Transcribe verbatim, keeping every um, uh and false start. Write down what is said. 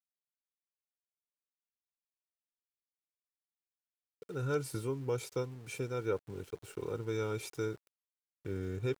Yani her sezon baştan bir şeyler yapmaya çalışıyorlar veya işte e, hep